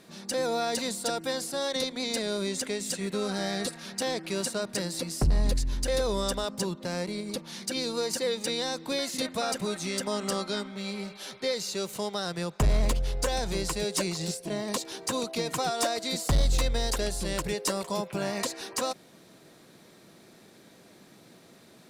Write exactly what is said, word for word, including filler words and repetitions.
Se eu agir só pensando em mim, eu esqueci do resto. É que eu só penso em sexo, eu amo a putaria. E você vinha com esse papo de monogamia. Deixa eu fumar meu pack pra ver se eu desestresso. Porque falar de sentimento é sempre tão complexo.